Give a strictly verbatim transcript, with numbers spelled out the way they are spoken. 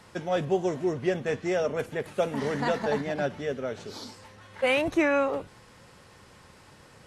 Më i bukur kur vjen te ti dhe reflekton rrugët e njëna tjetra kështu. Thank you.